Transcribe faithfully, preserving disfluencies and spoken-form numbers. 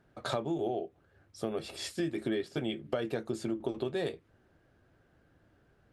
株をその引き継いでくれる人に売却することで、